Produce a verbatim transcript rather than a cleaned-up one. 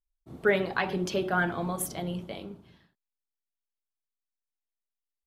bring, I can take on almost anything.